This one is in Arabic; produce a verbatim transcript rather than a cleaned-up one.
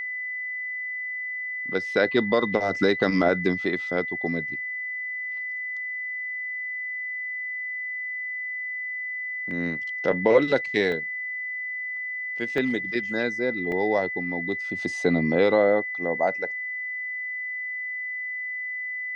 بس اكيد برضه هتلاقيه كان مقدم فيه افيهات وكوميديا. مم. طب بقول لك ايه، في فيلم جديد نازل وهو هيكون موجود فيه في السينما، ايه رأيك لو ابعت لك؟